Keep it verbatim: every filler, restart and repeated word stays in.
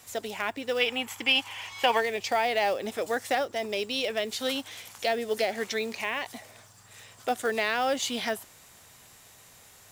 Still be happy the way it needs to be. So we're going to try it out, and if it works out, then maybe eventually Gabby will get her dream cat. But for now, she has